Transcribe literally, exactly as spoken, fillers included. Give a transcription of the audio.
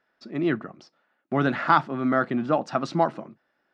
and eardrums. More than half of American adults have a smartphone.